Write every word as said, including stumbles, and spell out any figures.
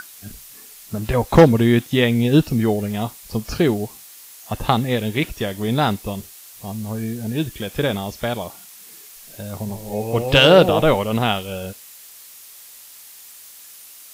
Men då kommer det ju ett gäng utomjordingar som tror att han är den riktiga Green Lantern. Han har ju en utklädd till det när han spelar eh, honom. Och dödar då den här... Eh,